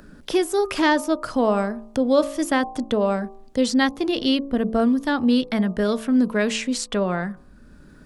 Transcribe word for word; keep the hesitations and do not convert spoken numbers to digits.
Kizzle Kazzle Core, the wolf is at the door. There's nothing to eat but a bone without meat and a bill from the grocery store.